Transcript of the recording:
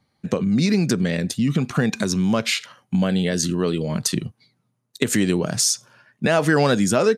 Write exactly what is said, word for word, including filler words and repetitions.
But meeting demand, you can print as much money as you really want to if you're the U S. Now, if you're one of these other